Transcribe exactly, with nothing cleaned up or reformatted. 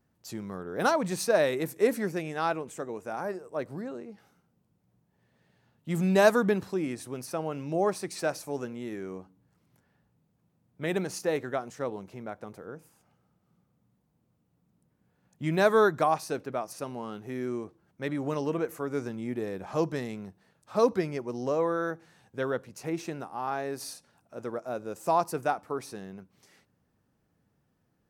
to murder. And I would just say, if, if you're thinking, I don't struggle with that, I, like, really? You've never been pleased when someone more successful than you made a mistake or got in trouble and came back down to earth? You never gossiped about someone who maybe went a little bit further than you did, hoping, hoping it would lower their reputation, the eyes, uh, the, uh, the thoughts of that person.